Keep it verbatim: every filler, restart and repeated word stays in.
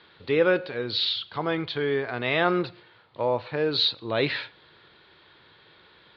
David is coming to an end of his life.